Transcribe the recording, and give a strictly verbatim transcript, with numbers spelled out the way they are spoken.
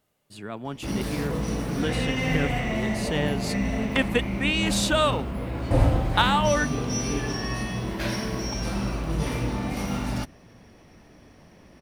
I want you to hear, listen carefully. It says, if it be so, our